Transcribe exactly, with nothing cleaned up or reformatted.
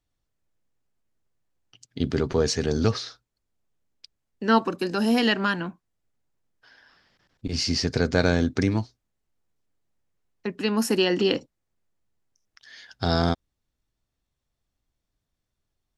Y pero puede ser el dos. No, porque el dos es el hermano. ¿Y si se tratara del primo? El primo sería el diez. Ah,